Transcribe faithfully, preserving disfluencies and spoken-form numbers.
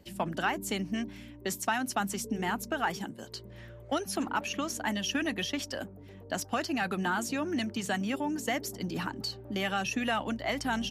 vom dreizehnten bis zweiundzwanzigsten März bereichern wird. Und zum Abschluss eine schöne Geschichte. Das Peutinger Gymnasium nimmt die Sanierung selbst in die Hand. Lehrer, Schüler und Eltern